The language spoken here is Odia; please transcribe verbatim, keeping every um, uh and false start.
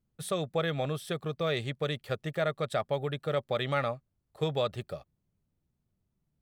ପରିବେଶ ଉପରେ ମନୁଷ୍ୟକୃତ ଏହିପରି କ୍ଷତିକାରକ ଚାପଗୁଡ଼ିକର ପରିମାଣ ଖୁବ୍ ଅଧିକ ।